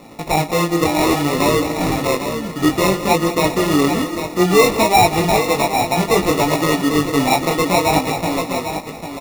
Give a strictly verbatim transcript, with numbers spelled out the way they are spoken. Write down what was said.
पापड़ के बारे में डिटेल्स का जो टॉपिक है तो वो सब आज मैं आपको बताता हूँ। तो